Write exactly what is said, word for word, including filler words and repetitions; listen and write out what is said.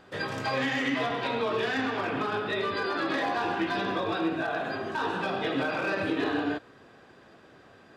Hasta que